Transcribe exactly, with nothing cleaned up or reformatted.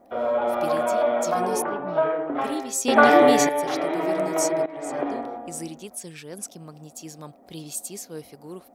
Впереди девяносто дней. Три весенних месяца, чтобы вернуть себе красоту и зарядиться женским магнетизмом, привести свою фигуру в